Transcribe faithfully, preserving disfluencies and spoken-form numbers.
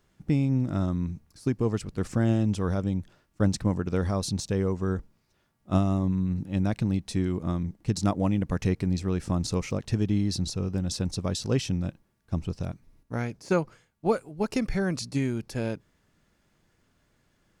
being um, sleepovers with their friends or having friends come over to their house and stay over. Um, and that can lead to um, kids not wanting to partake in these really fun social activities. And so then a sense of isolation that comes with that. Right. So what what can parents do to